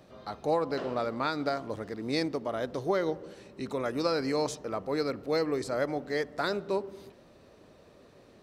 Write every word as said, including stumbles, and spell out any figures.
acorde con la demanda, los requerimientos para estos Juegos y con la ayuda de Dios, el apoyo del pueblo, y sabemos que tanto